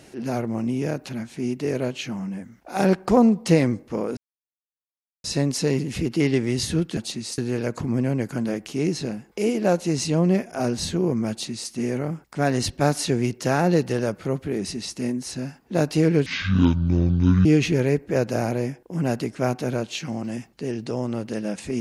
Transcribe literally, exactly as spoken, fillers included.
l'armonia tra fede e ragione. Al contempo, senza il fedele vissuto della comunione con la Chiesa e l'adesione al suo magistero, quale spazio vitale della propria esistenza, la teologia non riuscirebbe a dare un'adeguata ragione del dono della fede.